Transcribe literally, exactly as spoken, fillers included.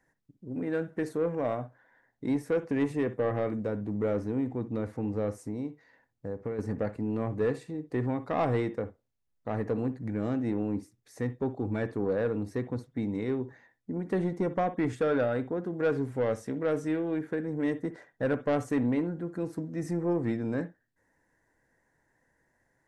Um milhão de pessoas lá. Isso é triste para a realidade do Brasil, enquanto nós fomos assim. Eh, por exemplo, aqui no Nordeste teve uma carreta, carreta muito grande, uns cento e poucos metros era, não sei quantos pneus, e muita gente ia para a pista olhar. Enquanto o Brasil for assim, o Brasil, infelizmente, era para ser menos do que um subdesenvolvido, né?